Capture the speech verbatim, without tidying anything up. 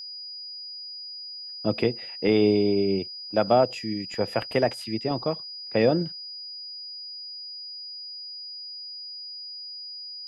Ok. Et là-bas, tu, tu vas faire quelle activité encore, Cayon?